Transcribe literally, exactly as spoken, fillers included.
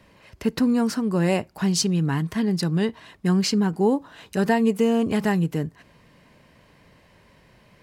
대통령 선거에 관심이 많다는 점을 명심하고 여당이든 야당이든